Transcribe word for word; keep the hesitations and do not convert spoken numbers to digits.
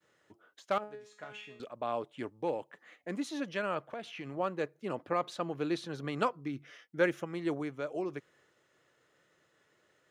start the discussions about your book. And this is a general question, one that, you know, perhaps some of the listeners may not be very familiar with uh, all of the